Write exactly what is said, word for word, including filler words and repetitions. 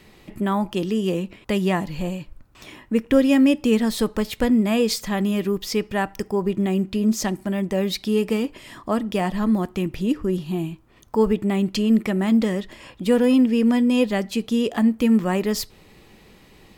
घटनाओं के लिए तैयार है। विक्टोरिया में तेरह सौ पचपन नए स्थानीय रूप से प्राप्त कोविड नाइन्टीन संक्रमण दर्ज किए गए और ग्यारह मौतें भी हुई हैं। कोविड नाइन्टीन कमांडर जोरोइन वीमर ने राज्य की अंतिम वायरस